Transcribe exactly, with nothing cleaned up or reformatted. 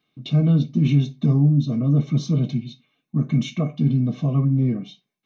Antennas, dishes, domes and other facilities were constructed in the following years.